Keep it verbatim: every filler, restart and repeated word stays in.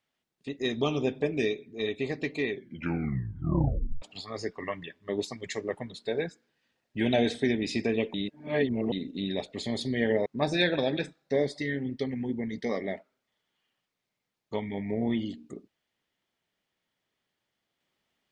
Fí- eh, bueno, depende. Eh, fíjate que las personas de Colombia, me gusta mucho hablar con ustedes. Yo una vez fui de visita allá y, ay, no, y, y las personas son muy agradables. Más de agradables, todos tienen un tono muy bonito de hablar, como muy,